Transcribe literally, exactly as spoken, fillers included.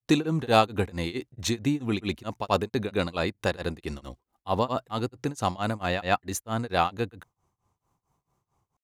തിലകം രാഗഘടനയെ ജതി എന്ന് വിളിക്കുന്ന പതിനെട്ട് ഗണങ്ങളായി തരംതിരിക്കുന്നു, അവ രാഗത്തിന് സമാനമായ അടിസ്ഥാന രാഗ